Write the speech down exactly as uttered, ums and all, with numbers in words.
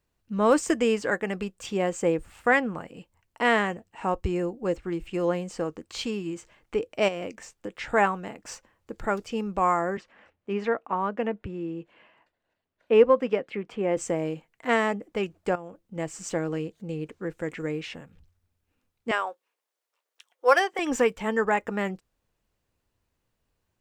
Most of these are going to be T S A friendly and help you with refueling. So the cheese, the eggs, the trail mix, the protein bars, these are all going to be able to get through T S A, and they don't necessarily need refrigeration. Now, one of the things I tend to recommend